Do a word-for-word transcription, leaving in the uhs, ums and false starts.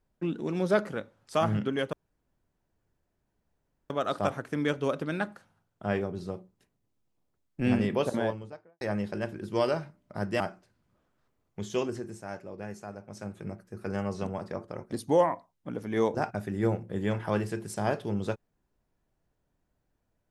والمذاكرة، صح؟ امم. دول يعتبر اكتر صح. حاجتين بياخدوا وقت منك. ايوه بالظبط. يعني امم بص، هو تمام. المذاكره يعني خلينا في الاسبوع ده هديها ساعات، والشغل ست ساعات، لو ده هيساعدك مثلا في انك تخليني انظم وقتي اكتر او كده. الاسبوع ولا في اليوم؟ لا، في اليوم، اليوم حوالي ست ساعات، والمذاكره